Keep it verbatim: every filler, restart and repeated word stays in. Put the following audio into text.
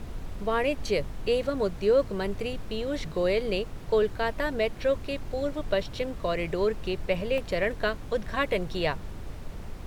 वाणिज्य एवं उद्योग मंत्री पीयूष गोयल ने कोलकाता मेट्रो के पूर्व पश्चिम कॉरिडोर के पहले चरण का उद्घाटन किया।